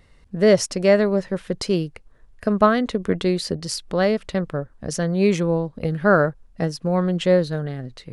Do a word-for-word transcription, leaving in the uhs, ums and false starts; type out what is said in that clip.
This, together with her fatigue, combined to produce a display of temper as unusual in her as Mormon Joe's own attitude.